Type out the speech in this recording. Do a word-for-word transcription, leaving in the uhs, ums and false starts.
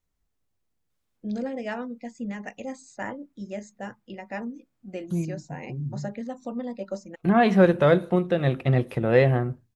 No le agregaban casi nada, era sal y ya está. Y la carne, deliciosa, ¿eh? O Mm. sea, que es la forma en la que cocinaban. No, y sobre todo el punto en el, en el que lo dejan.